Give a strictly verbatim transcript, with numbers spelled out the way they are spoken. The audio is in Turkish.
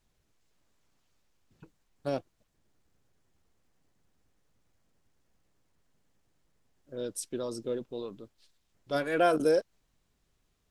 Ha, evet biraz garip olurdu. Ben herhalde